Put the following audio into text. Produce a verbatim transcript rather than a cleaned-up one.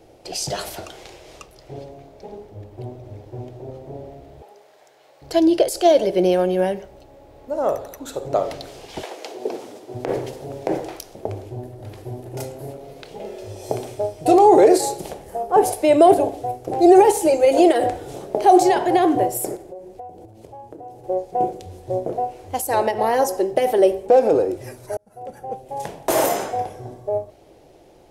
Die stuff. Don't you get scared living here on your own? No, of course I don't. Dolores? I used to be a model in the wrestling ring, you know, holding up the numbers. That's how I met my husband, Beverly. Beverly?